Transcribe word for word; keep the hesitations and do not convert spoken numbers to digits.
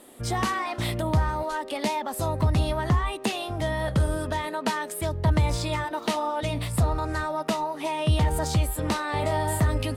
チャイムドアを開ければそこにはライティングウーバーのバックス寄った飯屋のホーリンその名はゴンヘイ優しいスマイルサンキュー